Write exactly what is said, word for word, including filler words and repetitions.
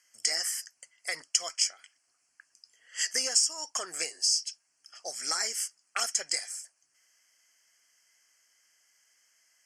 death, and torture. They are so convinced of life after death